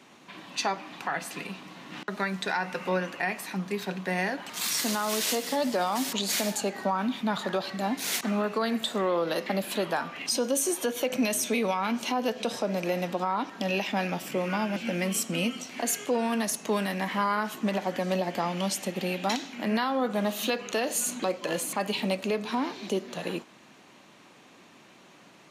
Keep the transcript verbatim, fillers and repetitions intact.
chopped parsley. We're going to add the boiled eggs. هنضيف البيض. So now we take our dough. We're just going to take one. ناخد واحدة. And we're going to roll it. هنفردها. So this is the thickness we want. هذا التخن اللي نبغاه من اللحمة المفرومة. The minced meat. A spoon, a spoon and a half. ملعقة ملعقة ونص تقريبا. And now we're going to flip this like this. هذه حنقلبها دي الطريقة.